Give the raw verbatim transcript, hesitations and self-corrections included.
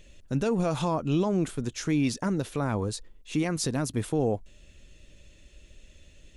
and though her heart longed for the trees and the flowers, she answered as before.